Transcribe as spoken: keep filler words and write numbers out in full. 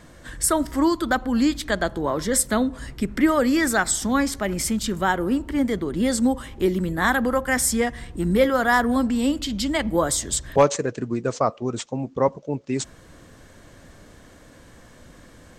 são fruto da política da atual gestão, que prioriza ações para incentivar o empreendedorismo, eliminar a burocracia e melhorar o ambiente de negócios. Pode ser atribuída a fatores como o próprio contexto